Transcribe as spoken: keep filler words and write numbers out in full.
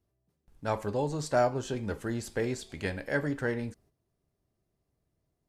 Now for those establishing the free space, begin every trading